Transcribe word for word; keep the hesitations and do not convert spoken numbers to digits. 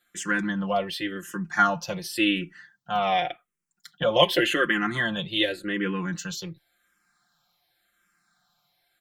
Redmond, the wide receiver from Powell, Tennessee. Uh, you know, long story short, man, I'm hearing that he has maybe a little interest in